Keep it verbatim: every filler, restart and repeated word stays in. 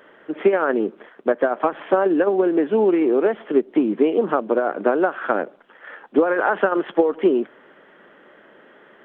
Anzjani meta fassal l-ewwel miżuri restrittivi imħabbra dan l-aħħar. Dwar il-qasam sportiv